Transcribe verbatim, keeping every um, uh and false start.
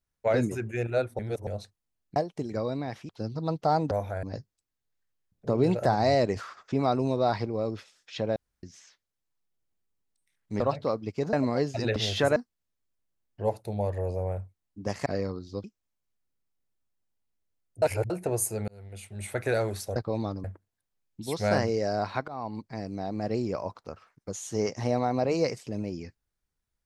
وعز جامد. الدين لا الفاطمي اصلا. نقلت الجوامع فيه، طب ما انت عندك صراحه يعني. معلومات. طب انت لا انا عارف في معلومة بقى حلوة قوي في شارع المعز، مش رحته قبل كده المعز؟ انت علمني بس. الشارع رحت مره زمان. دخل، ايوه بالظبط. دخلت بس م- مش مش فاكر قوي الصراحه. لك اهو معلومة. بص، اشمعنى؟ هي حاجة عم- آه، معمارية اكتر، بس هي معمارية اسلامية.